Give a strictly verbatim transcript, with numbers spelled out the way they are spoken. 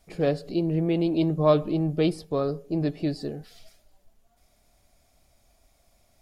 interest in remaining involved in baseball in the future.